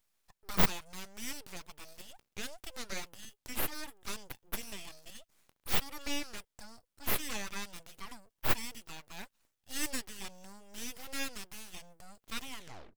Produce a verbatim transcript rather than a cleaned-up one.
ನಮ್ಮ ಮೇಲ್ಭಾಗದಲ್ಲಿ ಅಂತಿಮವಾಗಿ ಕಿಶೋರ್ಗಂಜ್ ಜಿಲ್ಲೆಯಲ್ಲಿ ಸುರುಳಿ ಮತ್ತು ಕುಶಿಯಾರಾ ನದಿಗಳು ಸೇರಿದಾಗ ಈ ನದಿಯನ್ನು ಮೇಘನಾ ನದಿ ಎಂದು ಕರೆಯಲಾಯಿತು.